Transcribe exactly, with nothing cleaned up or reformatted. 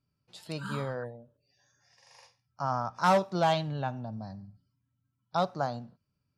figure uh, outline lang naman. Outline.